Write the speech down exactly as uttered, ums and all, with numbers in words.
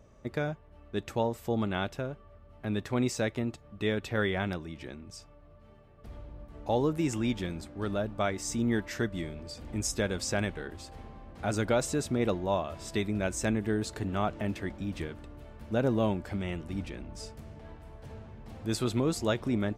the twelfth Fulminata, and the twenty-second Deuteriana legions. All of these legions were led by senior tribunes instead of senators, as Augustus made a law stating that senators could not enter Egypt, let alone command legions. This was most likely meant